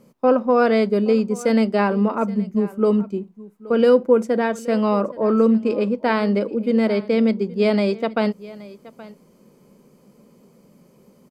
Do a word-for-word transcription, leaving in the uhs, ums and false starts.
hol hoorejo leydi Sénégal mo Abdou Diouf lomti ko Léopold Sédar Senghor o lomti e hitande ujunere temedde jeenayi e capanɗe